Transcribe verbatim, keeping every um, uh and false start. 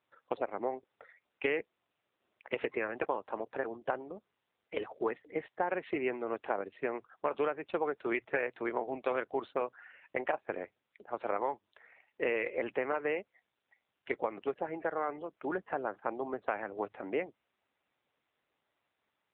José Ramón, que efectivamente cuando estamos preguntando, el juez está recibiendo nuestra versión. Bueno, tú lo has dicho porque estuviste, estuvimos juntos en el curso en Cáceres, José Ramón. Eh, el tema de que cuando tú estás interrogando, tú le estás lanzando un mensaje al juez también.